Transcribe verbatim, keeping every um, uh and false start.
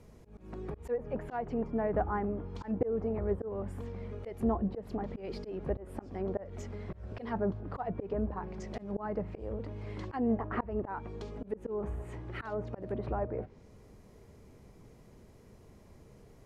So it's exciting to know that I'm, I'm building a resource that's not just my PhD, but it's something that can have a, quite a big impact in the wider field, and having that resource housed by the British Library.